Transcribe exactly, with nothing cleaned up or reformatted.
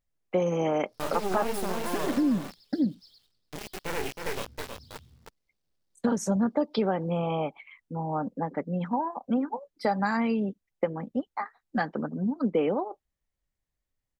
で、やっぱ、うん、うん。そう、その時はね、もうなんか日本、日本じゃないくてもいいな、なんて思って、日本出ようっ